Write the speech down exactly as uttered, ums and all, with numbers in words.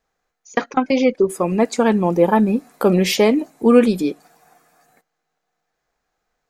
Certains végétaux forment naturellement des ramets, comme le chêne ou l'olivier.